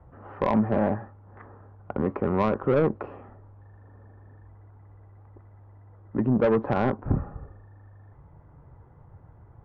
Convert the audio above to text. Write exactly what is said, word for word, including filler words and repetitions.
from here, and we can right click, we can double tap,